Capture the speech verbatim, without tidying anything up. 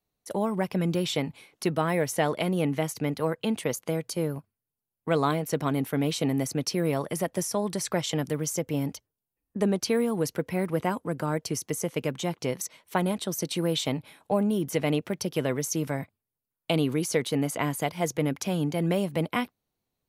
or recommendation to buy or sell any investment or interest thereto. Reliance upon information in this material is at the sole discretion of the recipient. The material was prepared without regard to specific objectives, financial situation, or needs of any particular receiver. Any research in this asset has been obtained and may have been accurate.